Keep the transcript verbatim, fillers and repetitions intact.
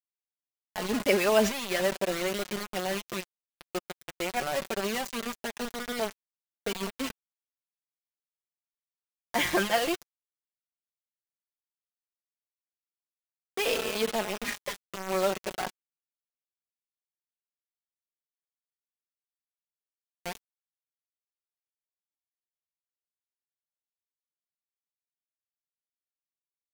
alguien te veo así y ya de perdida y lo tienes al lado y déjalo de perdida si no está causando los periodistas. Ándale. Sí, yo también. Como lo que pasa.